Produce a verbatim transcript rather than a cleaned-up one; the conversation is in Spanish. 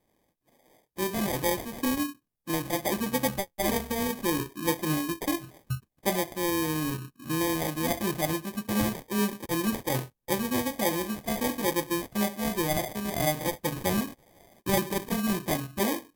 Y bueno, de eso sí, me falta un poquito que tratar de hacer lo que, lo que me gusta, para que me ayude a pensar un poquito más en usted. Eso es algo que a mí me gusta hacer, pero que pienso que me puede ayudar a otras personas y al propio mental, ¿verdad?